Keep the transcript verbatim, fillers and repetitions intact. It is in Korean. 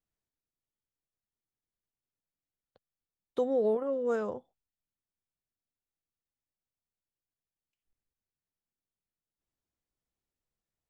너무 어려워요.